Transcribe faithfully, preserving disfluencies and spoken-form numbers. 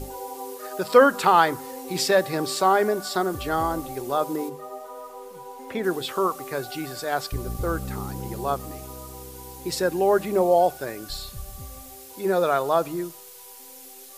The third time he said to him, Simon, son of John, do you love me? Peter was hurt because Jesus asked him the third time, do you love me? He said, Lord, you know all things. You know that I love you.